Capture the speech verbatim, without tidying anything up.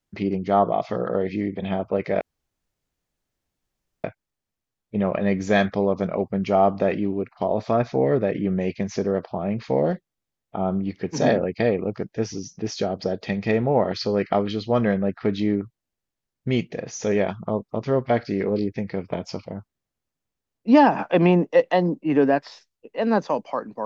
competing job offer, or if you even have like a, you know, an example of an open job that you would qualify for that you may consider applying for, um, you could say Mhm. like, hey, look at this is this job's at ten K more. So like I was just wondering, like, could you meet this? So yeah, I'll I'll throw it back to you. What do you think of that so far? Yeah, I mean, a- and you know, that's and that's all part and